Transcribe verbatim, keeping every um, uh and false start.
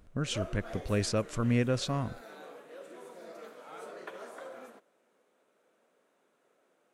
Mercer picked the place up for me at a song.